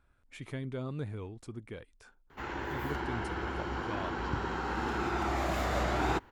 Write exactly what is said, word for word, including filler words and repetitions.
She came down the hill to the gate and looked into the hot garden.